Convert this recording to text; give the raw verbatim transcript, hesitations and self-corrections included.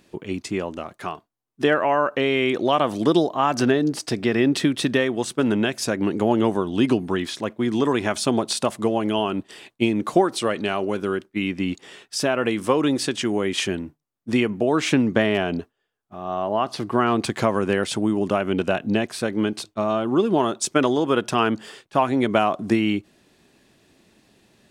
A T L dot com. There are a lot of little odds and ends to get into today. We'll spend the next segment going over legal briefs. Like, we literally have so much stuff going on in courts right now, whether it be the Saturday voting situation, the abortion ban, uh, lots of ground to cover there. So we will dive into that next segment. Uh, I really want to spend a little bit of time talking about the